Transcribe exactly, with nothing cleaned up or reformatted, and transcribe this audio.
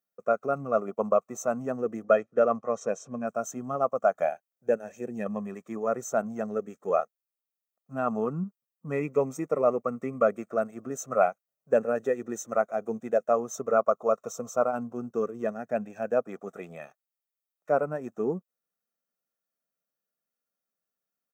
Taklan melalui pembaptisan yang lebih baik dalam proses mengatasi malapetaka, dan akhirnya memiliki warisan yang lebih kuat. Namun, Mei Gongzi terlalu penting bagi klan Iblis Merak, dan Raja Iblis Merak Agung tidak tahu seberapa kuat kesengsaraan guntur yang akan dihadapi putrinya. Karena itu,